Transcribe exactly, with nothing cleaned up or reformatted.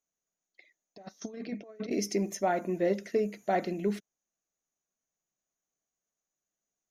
Das Schulgebäude ist im Zweiten Weltkrieg bei den Luftwaffen